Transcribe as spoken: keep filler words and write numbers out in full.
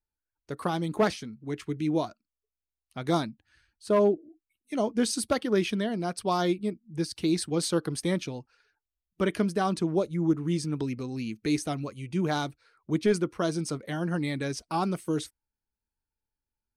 the crime in question, which would be what? A gun. So, you know, there's some speculation there, and that's why you know, this case was circumstantial, but it comes down to what you would reasonably believe based on what you do have, which is the presence of Aaron Hernandez on the first